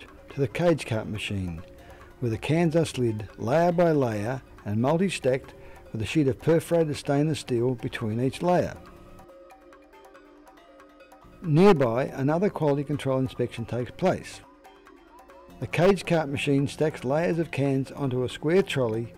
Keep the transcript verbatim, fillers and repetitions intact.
to the cage cut machine, with a Kansas lid layer by layer and multi-stacked with a sheet of perforated stainless steel between each layer. Nearby, another quality control inspection takes place. The cage cart machine stacks layers of cans onto a square trolley